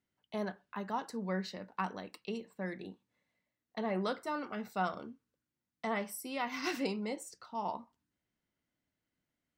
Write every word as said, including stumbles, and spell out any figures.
And I got to worship at like eight thirty. And I look down at my phone and I see I have a missed call.